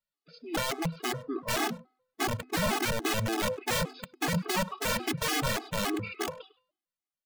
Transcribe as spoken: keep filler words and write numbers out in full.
Platz